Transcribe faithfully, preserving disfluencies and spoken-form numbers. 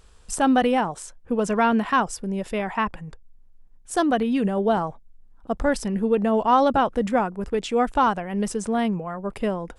Somebody else who was around the house when the affair happened. Somebody you know well. A person who would know all about the drug with which your father and Missus Langmore were killed.